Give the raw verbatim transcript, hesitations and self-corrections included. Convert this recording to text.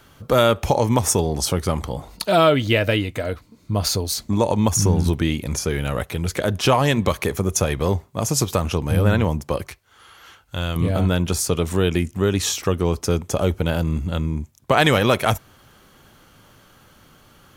A pot of mussels, for example. Oh, yeah, there you go. Mussels. A lot of mussels mm. will be eaten soon, I reckon. Just get a giant bucket for the table. That's a substantial meal mm. in anyone's book. Um, yeah. And then just sort of really, really struggle to, to open it. and, and But anyway, look, I...